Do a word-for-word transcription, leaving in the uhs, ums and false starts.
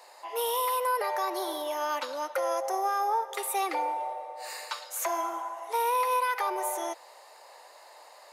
の中にある赤と青き線、それらが結ぶ